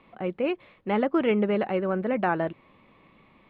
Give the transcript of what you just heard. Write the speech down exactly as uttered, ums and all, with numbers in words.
అయితే నెలకు రెండు వేల ఐదు వందల డాలర్లు.